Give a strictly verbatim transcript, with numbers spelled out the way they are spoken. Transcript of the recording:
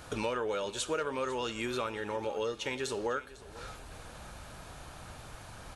The motor oil, just whatever motor oil you use on your normal oil changes will work.